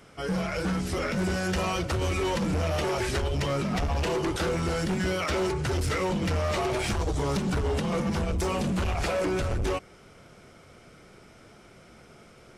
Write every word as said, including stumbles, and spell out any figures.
يعرف علينا قولونا يوم العرب كل يعد دفعونا حرب الدول ما تنضح الا